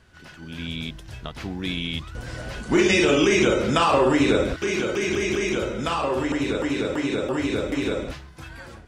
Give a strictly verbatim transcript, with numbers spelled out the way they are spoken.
To lead, not to read. We need a leader, not a reader. Leader, leader, leader, not a reader. Reader, reader, reader, reader.